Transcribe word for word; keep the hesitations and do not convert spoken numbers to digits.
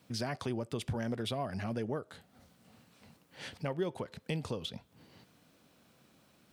exactly what those parameters are and how they work. Now, real quick, in closing,